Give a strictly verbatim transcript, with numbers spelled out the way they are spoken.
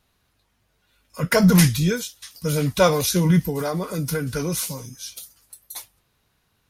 Al cap de vuit dies presentava el seu lipograma en trenta-dos folis.